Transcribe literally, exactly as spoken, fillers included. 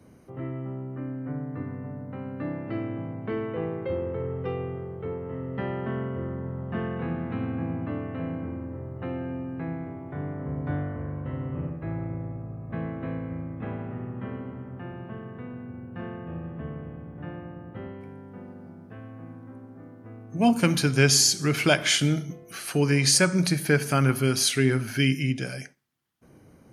Welcome to this reflection for the seventy-fifth anniversary of V E Day.